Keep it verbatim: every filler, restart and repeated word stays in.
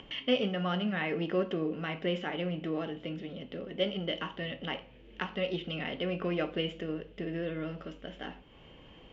then in the morning right we go to my place right then we do all the things we need to do then in the afternoon like afternoon evening right then we go your place to to do the roller coaster stuff